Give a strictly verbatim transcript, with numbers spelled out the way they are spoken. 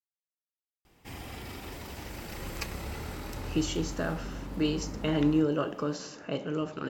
history stuff based, and I knew a lot because I had a lot of knowledge